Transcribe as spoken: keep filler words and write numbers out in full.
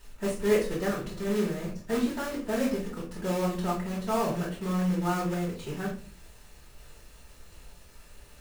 Her spirits were damped at any rate, and she found it very difficult to go on talking at all, much more in the wild way that she had